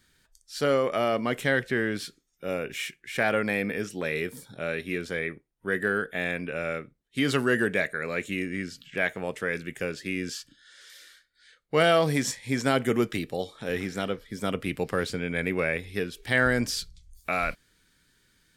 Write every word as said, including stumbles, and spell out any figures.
So uh, my character's uh, sh- shadow name is Lathe. Uh, he is a rigger, and uh, he is a rigger decker. Like he, he's jack of all trades because he's, well, he's he's not good with people. Uh, he's not a he's not a people person in any way. His parents uh,